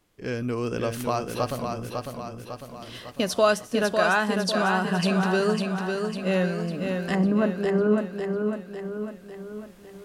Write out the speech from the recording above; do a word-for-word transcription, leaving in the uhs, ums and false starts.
noget, eller fra, fra, fra, fra, fra, fra, fra, fra. Jeg tror også, det der gør, at han tror, har hængt ved, at han nu har blevet